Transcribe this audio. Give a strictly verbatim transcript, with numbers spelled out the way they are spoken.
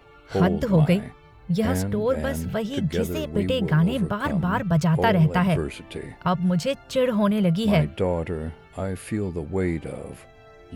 हद हो गई, यह स्टोर बस वही घिसे पिटे गाने बार बार बजाता रहता है। अब मुझे चिढ़ होने लगी है।